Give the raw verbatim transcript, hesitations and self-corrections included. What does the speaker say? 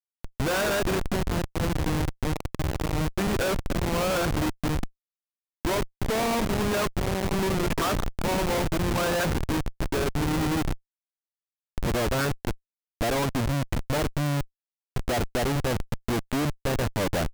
خداوند برای این مردی در درون وجود ننهادند